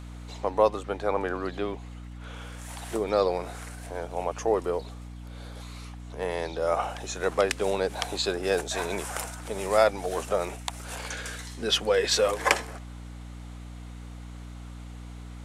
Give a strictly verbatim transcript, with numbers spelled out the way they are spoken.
my brother's been telling me to redo do another one uh, on my Troy-Bilt, and uh, he said everybody's doing it. He said he hasn't seen any any riding boards done this way, so